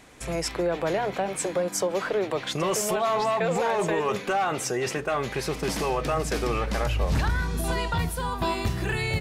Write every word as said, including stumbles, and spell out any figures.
Из Куя-Балян танцы бойцовых рыбок. Что ну, слава богу, танцы. Если там присутствует слово танцы, это уже хорошо. Танцы бойцовых рыбок.